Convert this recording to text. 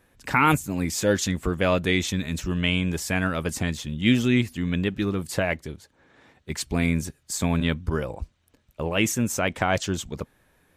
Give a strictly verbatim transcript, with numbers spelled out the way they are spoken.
constantly searching for validation and to remain the center of attention, usually through manipulative tactics, explains Sonia Brill, a licensed psychiatrist with a